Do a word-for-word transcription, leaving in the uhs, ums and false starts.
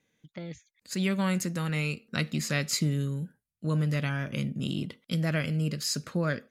this. So you're going to donate, like you said, to women that are in need and that are in need of support.